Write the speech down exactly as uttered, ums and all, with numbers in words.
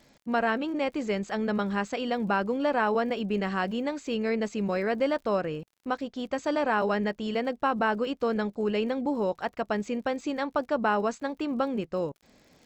Maraming netizens ang namangha sa ilang bagong larawan na ibinahagi ng singer na si Moira De La Torre. Makikita sa larawan na tila nagpabago ito ng kulay ng buhok at kapansin-pansin ang pagkabawas ng timbang nito.